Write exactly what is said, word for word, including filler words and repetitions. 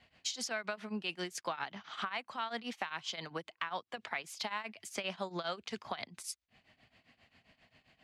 Sorbo from Giggly Squad. High quality fashion without the price tag. Say hello to Quince.